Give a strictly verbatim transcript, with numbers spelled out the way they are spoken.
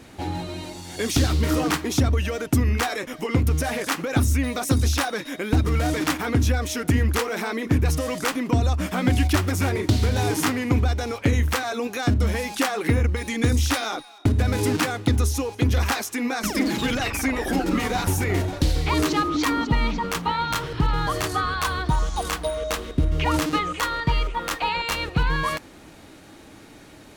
امشب میخوام این شب و یادتون نره، ولوم تا ته برقصیم وسط شبه، لب و لبه همه جمع شدیم دور همیم، دستا رو بدیم بالا همه که کپ بزنیم، بلرزونین اون بدن و ایفل اون قد و هیکل غیر بدین امشب. دمتون گرم که تا صبح اینجا هستین مستین، ریلکسین و خوب میرقصین. امشب شبه با حالا کپ بزنین.